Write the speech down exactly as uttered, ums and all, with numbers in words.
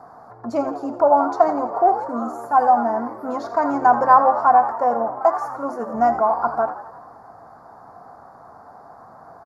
Dzięki połączeniu kuchni z salonem mieszkanie nabrało charakteru ekskluzywnego apartamentu.